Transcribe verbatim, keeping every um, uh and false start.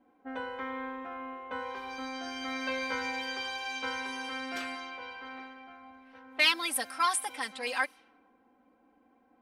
Families across the country are